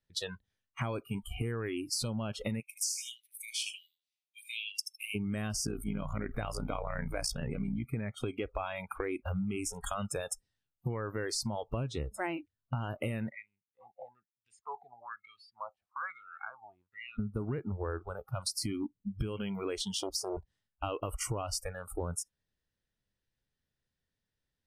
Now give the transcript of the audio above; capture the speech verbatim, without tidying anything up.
and how it can carry so much, and it a massive, you know, one hundred thousand dollars investment. I mean, you can actually get by and create amazing content for a very small budget. Right. Uh, and, and, and the spoken word goes much further, I believe, than the written word when it comes to building relationships and, uh, of trust and influence.